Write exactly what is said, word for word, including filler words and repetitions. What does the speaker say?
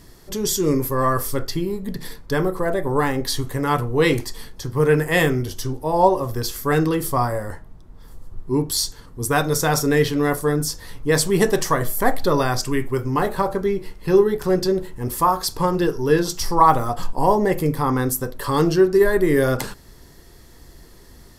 Too soon for our fatigued Democratic ranks who cannot wait to put an end to all of this friendly fire. Oops, was that an assassination reference? Yes, we hit the trifecta last week with Mike Huckabee, Hillary Clinton, and Fox pundit Liz Trotta all making comments that conjured the idea